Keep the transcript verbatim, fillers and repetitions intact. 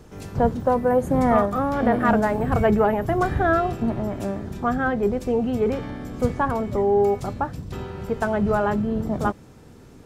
Satu toplesnya. Oh, oh, dan mm-hmm. harganya, harga jualnya teh mahal. Mm-hmm. Mahal, jadi tinggi, jadi susah untuk apa? Kita ngejual lagi. Mm-hmm.